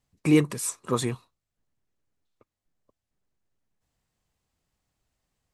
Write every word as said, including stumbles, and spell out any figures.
Clientes, Rocío.